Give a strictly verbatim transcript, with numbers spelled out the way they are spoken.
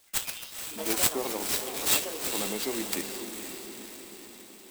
Les scores leur disent pour la majorité.